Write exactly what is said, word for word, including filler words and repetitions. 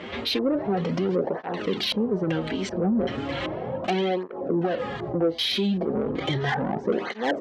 She wouldn't have had to deal with the fact that she was an obese woman and what was she doing in the house. And that's